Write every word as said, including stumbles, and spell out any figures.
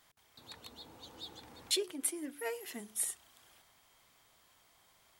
She can see the ravens.